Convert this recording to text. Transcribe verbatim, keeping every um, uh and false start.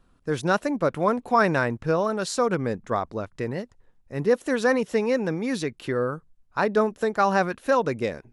There's nothing but one quinine pill and a soda mint drop left in it, and if there's anything in the music cure, I don't think I'll have it filled again.